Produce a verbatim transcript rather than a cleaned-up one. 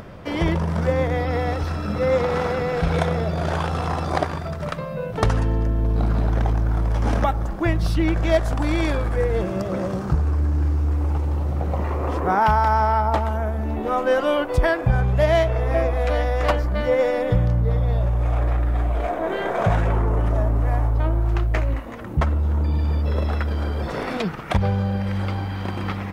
She gets weary, try a little tenderness, yeah, yeah.